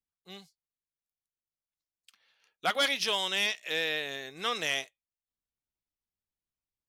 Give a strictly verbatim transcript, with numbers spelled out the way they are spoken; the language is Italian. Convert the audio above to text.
Mm? La guarigione eh, non è